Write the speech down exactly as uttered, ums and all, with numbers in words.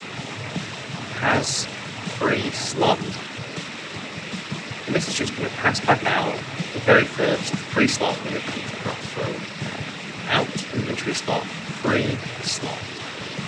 has pre-slot. The message group has had now the very first pre-slot when it comes across from out inventory slot, free slot.